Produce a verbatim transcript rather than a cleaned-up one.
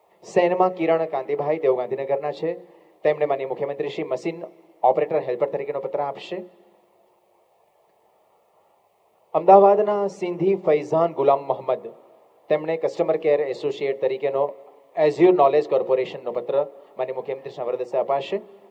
સેનમાં કિરણ કાંતિભાઈ તેઓ ગાંધીનગરના છે. તેમણે માનનીય મુખ્યમંત્રી શ્રી મશીન ઓપરેટર હેલ્પર તરીકેનો પત્ર આપશે. અમદાવાદના સિંધી ફૈઝાન ગુલામ મોહમ્મદ તેમણે કસ્ટમર કેર એસોસિએટ તરીકેનો એઝ્યુર નોલેજ કોર્પોરેશનનો પત્ર માનનીય મુખ્યમંત્રી શ્રી વરદસ્તે અપાશે.